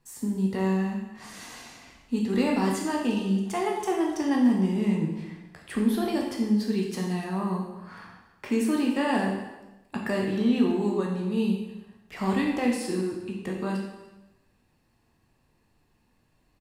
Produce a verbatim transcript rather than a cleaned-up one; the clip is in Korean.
맞습니다. 이 노래 마지막에 이 짤랑짤랑짤랑하는 그 종소리 같은 소리 있잖아요. 그 소리가 아까 일이오오 번님이 별을 딸 수 있다고 하